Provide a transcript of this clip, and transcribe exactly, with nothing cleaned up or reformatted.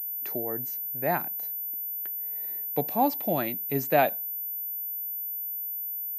towards that. But Paul's point is that